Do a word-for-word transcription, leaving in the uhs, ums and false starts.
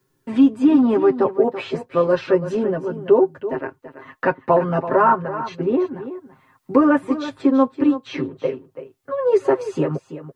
Введение в это общество лошадиного доктора, как полноправного члена, было сочтено причудой, ну не совсем